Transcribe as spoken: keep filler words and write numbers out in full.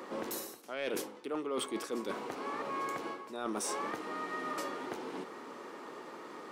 A ver, quiero un glow squid, gente. Nada más.